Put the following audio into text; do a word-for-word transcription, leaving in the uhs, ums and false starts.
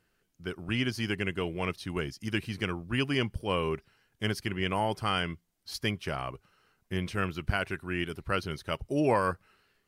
that Reed is either going to go one of two ways. Either he's going to really implode, and it's going to be an all-time stink job in terms of Patrick Reed at the President's Cup, or